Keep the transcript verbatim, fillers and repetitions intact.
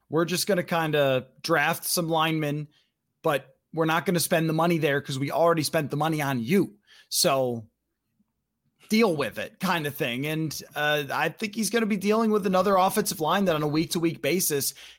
We're just going to kind of draft some linemen, but we're not going to spend the money there because we already spent the money on you. So deal with it kind of thing. And uh, I think he's going to be dealing with another offensive line that on a week to week basis